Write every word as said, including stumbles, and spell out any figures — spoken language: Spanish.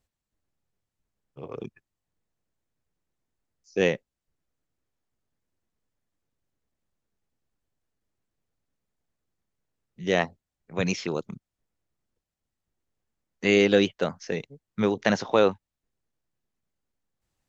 Uy, sí, ya, buenísimo. Eh, lo he visto, sí. Me gustan esos juegos.